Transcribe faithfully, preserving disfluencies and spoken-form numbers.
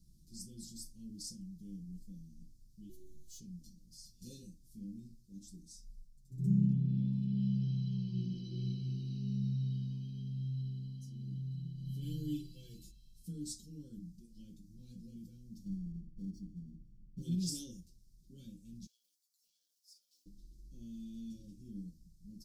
Because those just always sound good with, uh, with shin models. Hit it, feel me? Watch this. Very, like, first chord, like, My Bloody Valentine. Angelic. Right, angelic. So, uh, here. Let's